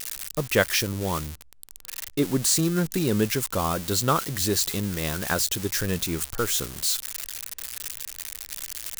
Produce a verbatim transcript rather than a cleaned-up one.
Objection one. It would seem that the image of God does not exist in man as to the Trinity of persons.